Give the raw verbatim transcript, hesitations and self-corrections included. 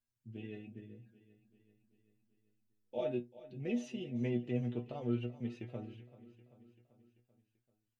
Dei, dei. Olha, nesse meio termo que eu tava, eu já comecei a fazer